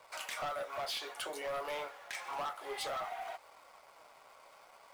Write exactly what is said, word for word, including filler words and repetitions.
Holla at my shit too, you know what I mean? I'm rocking with y'all.